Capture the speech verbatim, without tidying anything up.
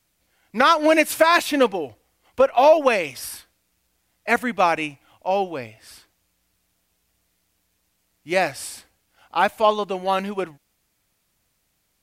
Not when it's fashionable, but always. Everybody, always. Yes, I follow the one who would